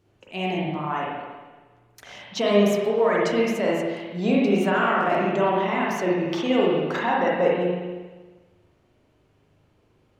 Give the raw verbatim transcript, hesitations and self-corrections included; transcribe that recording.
and invite. James four and two says, you desire but you don't have, so you kill, you covet, but you